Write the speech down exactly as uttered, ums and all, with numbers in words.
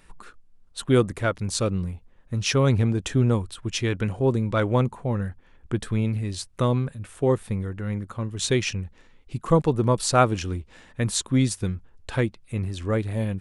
squealed the captain suddenly, and showing him the two notes which he had been holding by one corner between his thumb and forefinger during the conversation, he crumpled them up savagely and squeezed them tight in his right hand.